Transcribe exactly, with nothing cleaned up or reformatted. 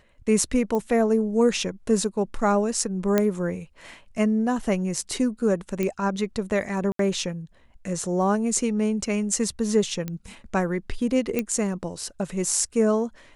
These people fairly worship physical prowess and bravery, and nothing is too good for the object of their adoration, as long as he maintains his position by repeated examples of his skill